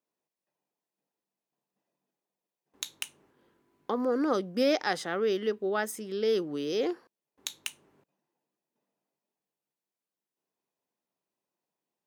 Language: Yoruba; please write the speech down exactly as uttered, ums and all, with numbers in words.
Ọmọ náà gbé àṣàrò elépo wá sí ilé-ìwé.